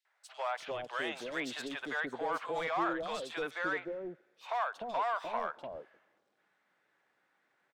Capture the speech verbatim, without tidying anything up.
actually brings reaches to the very core of who we are. It goes to the very heart, our heart.